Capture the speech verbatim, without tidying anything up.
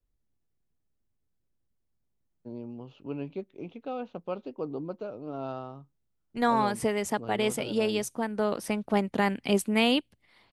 Tenemos, bueno, ¿en qué, en qué acaba esa parte? Cuando matan a... Ah, No, no, se no, ahí no desaparece matan a y ahí nadie. es cuando se encuentran Snape.